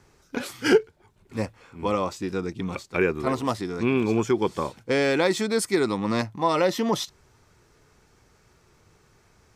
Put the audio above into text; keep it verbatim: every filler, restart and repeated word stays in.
ね、笑わせていただきました、うん、ありがとうございます。楽しませていただきました、うん、面白かった、えー、来週ですけれどもね、まあ来週もし